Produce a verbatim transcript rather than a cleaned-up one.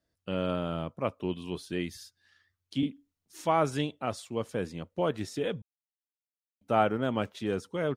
uh, para todos vocês que fazem a sua fezinha. Pode ser, é voluntário, né, Matias? Qual é o